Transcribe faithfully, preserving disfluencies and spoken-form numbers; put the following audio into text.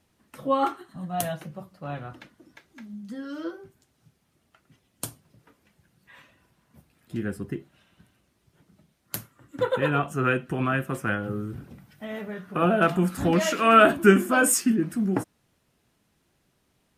trois. Oh bah alors c'est pour toi alors. deux. Qui va sauter? Et non, ça va être pour Marie-Françoise. Eh ouais, pour oh la pauvre tronche. Oh la de face, il est tout bourré.